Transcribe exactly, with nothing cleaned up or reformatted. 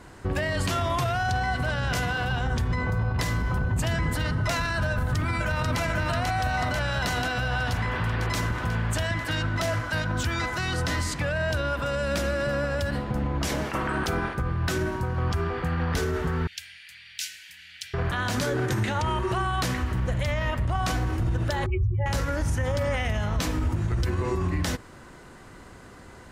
There's no other, tempted by the fruit of another, tempted but the truth is discovered. I'm at the car park, the airport, the baggage carousel.